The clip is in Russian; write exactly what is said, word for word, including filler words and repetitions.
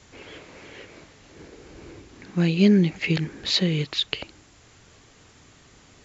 военный фильм советский